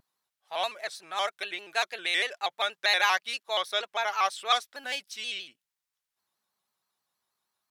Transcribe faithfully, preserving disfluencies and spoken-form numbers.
हम स्नॉर्कलिंगक लेल अपन तैराकी कौशल पर आश्वस्त नहि छी।